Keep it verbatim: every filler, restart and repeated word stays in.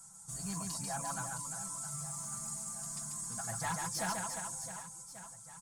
Sige, magsiyaw mo na. Naka-jacket siya.